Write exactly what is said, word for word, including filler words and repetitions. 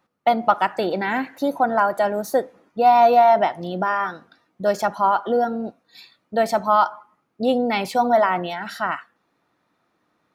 เป็นปกตินะที่คนเราจะรู้สึกแย่ๆแบบนี้บ้างโดยเฉพาะเรื่องโดยเฉพาะยิ่งในช่วงเวลาเนี้ยค่ะ